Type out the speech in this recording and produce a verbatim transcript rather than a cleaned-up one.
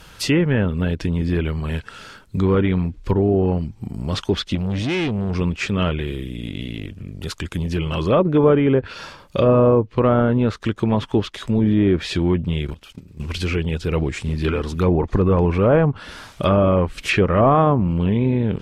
теме. На этой неделе мы говорим про Московский музей. Мы уже начинали и несколько недель назад говорили э, про несколько московских музеев. Сегодня и вот на протяжении этой рабочей недели разговор продолжаем. Э, вчера мы